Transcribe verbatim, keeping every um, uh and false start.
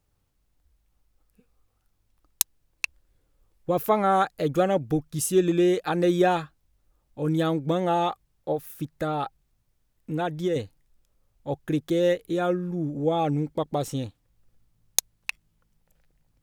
Wafanga ejoana bokisi lele aneya oniangbanga ofita ngadie okrike yalu wa nukpakpasien.